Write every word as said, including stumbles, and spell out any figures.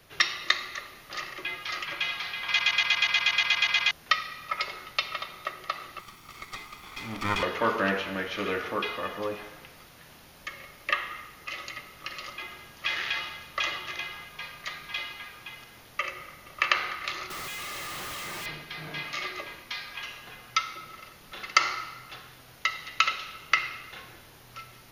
Grab our torque wrench and make sure they're torqued properly.